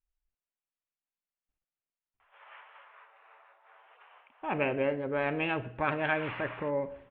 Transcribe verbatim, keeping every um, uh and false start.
Vabbè, bene, beh, almeno pagherai un sacco,